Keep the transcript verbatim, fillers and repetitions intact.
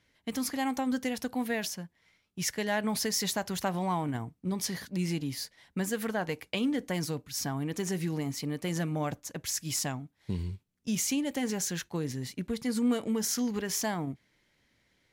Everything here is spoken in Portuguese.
Então se calhar não estávamos a ter esta conversa. E se calhar não sei se as estátuas estavam lá ou não. Não sei dizer isso. Mas a verdade é que ainda tens a opressão, ainda tens a violência, ainda tens a morte, a perseguição. Uhum. E se ainda tens essas coisas e depois tens uma, uma celebração